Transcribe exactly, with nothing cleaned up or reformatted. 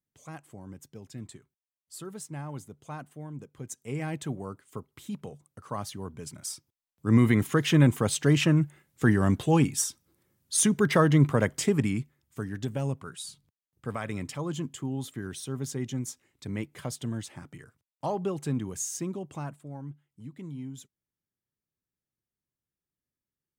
platform it's built into. ServiceNow is the platform that puts A I to work for people across your business, removing friction and frustration for your employees, supercharging productivity for your developers, providing intelligent tools for your service agents to make customers happier, all built into a single platform you can use